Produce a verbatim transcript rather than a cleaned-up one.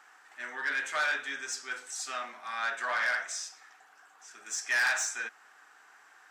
And we're going to try to do this with some uh, dry ice. So this gas that